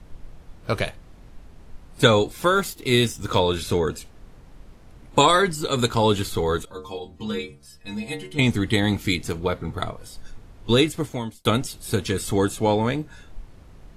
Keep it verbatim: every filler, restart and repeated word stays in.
Okay. So, first is the College of Swords. Bards of the College of Swords are called blades, and they entertain through daring feats of weapon prowess. Blades perform stunts such as sword swallowing,